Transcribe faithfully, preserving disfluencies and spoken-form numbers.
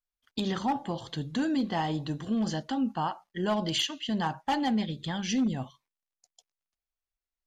Il remporte deux médailles de bronze à Tampa lors des championnats panaméricains juniors.